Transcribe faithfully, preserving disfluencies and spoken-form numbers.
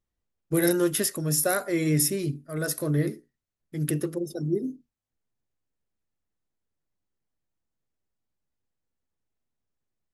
Buenas noches, ¿cómo está? Eh, sí, hablas con él. ¿En qué te puedo servir?